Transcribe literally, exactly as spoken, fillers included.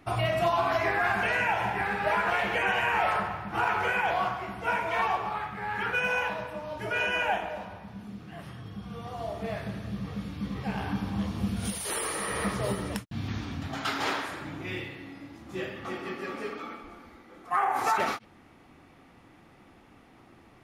It's all here right now! Get out! Lock it! Let go! Come in! Come in! Oh, man. Hit it. Dip, dip, dip, dip, dip. Oh,